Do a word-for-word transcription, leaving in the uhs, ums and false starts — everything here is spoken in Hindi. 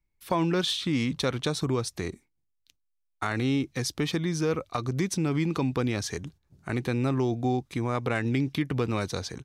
फाउंडर्सची चर्चा सुरू असते आणि एस्पेशली जर अगदीच नवीन कंपनी असेल आणि त्यांना लोगो किंवा ब्रँडिंग किट बनवायचं असेल